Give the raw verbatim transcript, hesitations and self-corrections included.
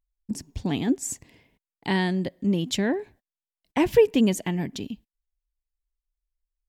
plants, and nature. Everything is energy.